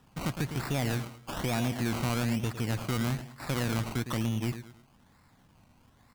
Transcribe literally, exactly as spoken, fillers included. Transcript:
superficiales se han utilizado en investigaciones sobre los cristalinos.